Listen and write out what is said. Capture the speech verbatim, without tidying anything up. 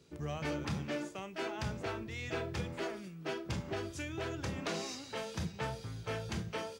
Brother, sometimes I need a good friend to lean on.